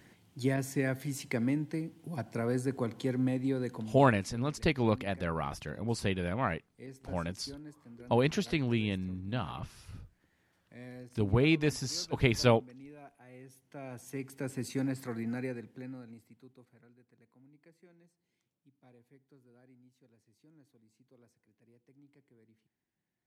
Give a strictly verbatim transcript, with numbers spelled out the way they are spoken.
ya sea físicamente o a través de cualquier medio de comunicación. Hornets, and let's take a look at their roster, and we'll say to them, all right, Hornets. Oh, interestingly enough, the way this is, okay, so esta sexta sesión extraordinaria del Pleno del Instituto Federal de Telecomunicaciones y para efectos de dar inicio a la sesión le solicito a la Secretaría Técnica que verifique.